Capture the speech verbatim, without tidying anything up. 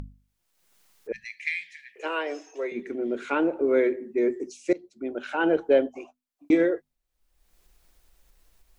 When they came to the time where you can be mechanech, where it's fit to be mechanech them to hear